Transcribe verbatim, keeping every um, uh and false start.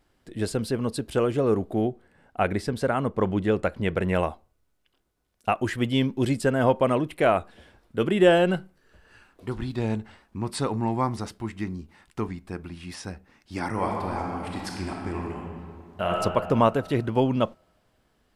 že jsem si v noci přeložil ruku a když jsem se ráno probudil, tak mě brněla. A už vidím uříceného pana Luďka. Dobrý den. Dobrý den, moc se omlouvám za zpoždění. To víte, blíží se jaro a to já mám vždycky napilno. A co pak to máte v těch dvou na...